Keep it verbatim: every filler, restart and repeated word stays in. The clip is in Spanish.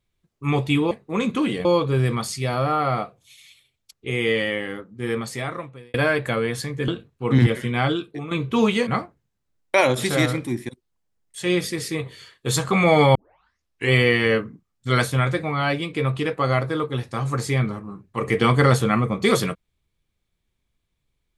motivo, uno intuye, de demasiada, eh, de demasiada rompedera de cabeza intelectual, porque al Mm. final uno intuye, ¿no? Claro, O sí, sí, es sea, intuición. sí, sí, sí. Eso es como eh, relacionarte con alguien que no quiere pagarte lo que le estás ofreciendo, porque tengo que relacionarme contigo, sino